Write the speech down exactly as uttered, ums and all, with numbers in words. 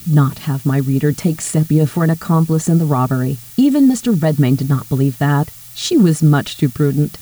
not have my reader take Sepia for an accomplice in the robbery. Even Mister Redmain did not believe that. She was much too prudent.